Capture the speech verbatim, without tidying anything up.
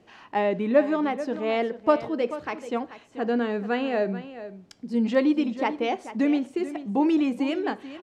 Euh, des levures euh, des naturelles, levures pas trop d'extraction. Ça donne un vin euh, d'une jolie délicatesse. deux mille six, beau millésime.